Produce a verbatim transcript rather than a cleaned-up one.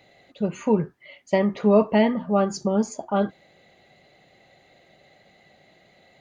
to full, then to open one's mouth and